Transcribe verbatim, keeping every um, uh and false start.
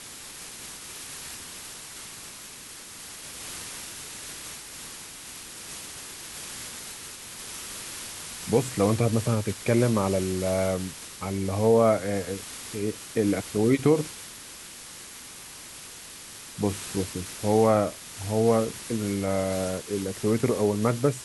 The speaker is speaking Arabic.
بص، لو انت مثلا هتتكلم على ال على اللي هو آه، آه، الاكتويتور. بص بص بص هو هو ال- الاكتويتور او المكبس